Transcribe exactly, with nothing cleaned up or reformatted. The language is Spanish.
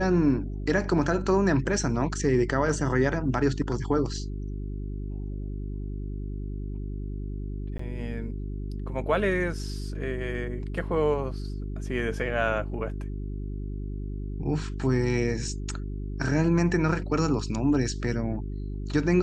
eran, era como tal toda una empresa, ¿no? Que se dedicaba a desarrollar varios tipos de juegos. Eh, ¿Como cuáles? Eh, ¿qué juegos así de Sega jugaste? Uf, pues realmente no recuerdo los nombres, pero yo tengo